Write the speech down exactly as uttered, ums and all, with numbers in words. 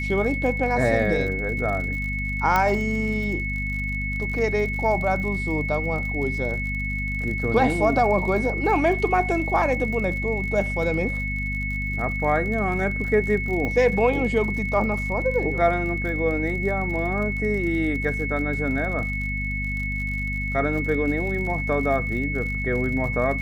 Chegou nem perto de pegar ascendente. É, verdade. Aí, tu querer cobrar dos outros alguma coisa. Tu, tu nem... é foda alguma coisa? Não, mesmo tu matando quarenta bonecos, tu, tu é foda mesmo? Rapaz, não, né? Porque, tipo... Ser bom em um jogo te torna foda, velho. O cara não pegou nem diamante e quer sentar na janela. O cara não pegou nenhum imortal da vida, porque o imortal